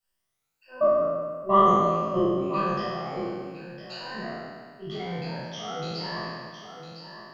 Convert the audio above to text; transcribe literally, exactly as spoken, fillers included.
One moment at a time, began to charge attack, charge attack.